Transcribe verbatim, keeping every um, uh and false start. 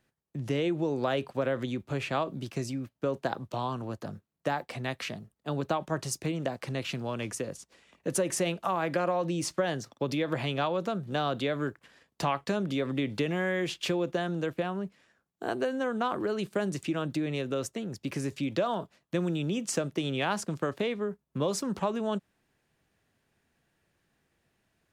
they will like whatever you push out because you've built that bond with them, that connection. And without participating, that connection won't exist. It's like saying, oh, I got all these friends. Well, do you ever hang out with them? No. Do you ever talk to them? Do you ever do dinners, chill with them and their family? Uh, then they're not really friends if you don't do any of those things. Because if you don't, then when you need something and you ask them for a favor, most of them probably won't